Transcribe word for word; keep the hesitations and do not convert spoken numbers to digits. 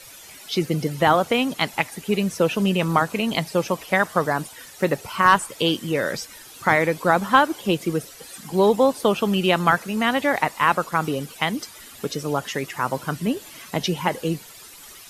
She's been developing and executing social media marketing and social care programs for the past eight years. Prior to Grubhub, Casey was global social media marketing manager at Abercrombie and Kent, which is a luxury travel company, and she had a